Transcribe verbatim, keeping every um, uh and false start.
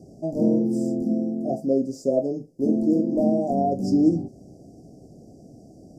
F major seven, look at my G.